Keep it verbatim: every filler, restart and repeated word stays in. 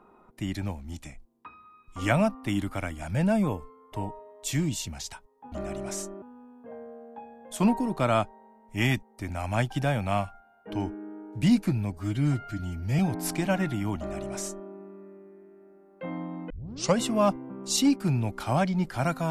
ているのを見て、嫌がっているからやめなよと注意しましたになります。その頃から A って生意気だよなと B 君のグループに目をつけられるようになります。最初は C 君の代わりにからか